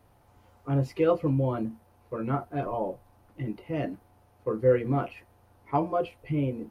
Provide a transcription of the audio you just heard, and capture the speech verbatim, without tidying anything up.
On a scale from one, for not at all, and ten, for very much, how much pain